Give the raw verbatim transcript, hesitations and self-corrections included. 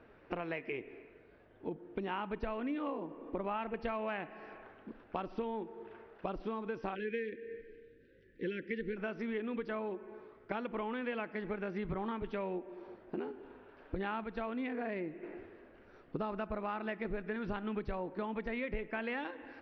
पत्र लैके वो पंजाब बचाओ नहीं, वो परिवार बचाओ है। परसों परसों अपने साले दे इलाके च फिरदा सी भी इनू बचाओ, कल परौणे दे इलाके च फिरदा सी परौणा बचाओ, है ना। पंजाब बचाओ नहीं हैगा ये, वो तो आपदा परिवार लैके फिरते हैं भी सानू बचाओ। क्यों बचाइए? ठेका लिया